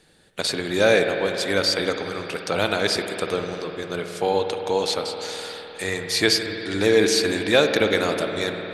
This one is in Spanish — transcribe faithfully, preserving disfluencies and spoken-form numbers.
Las celebridades no pueden ni siquiera salir a comer a un restaurante, a veces que está todo el mundo pidiéndole fotos, cosas. Eh, si es level celebridad, creo que no, también